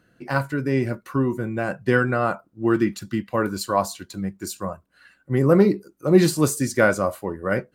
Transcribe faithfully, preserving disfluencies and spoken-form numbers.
after they have proven that they're not worthy to be part of this roster to make this run. I mean, let me let me just list these guys off for you, right?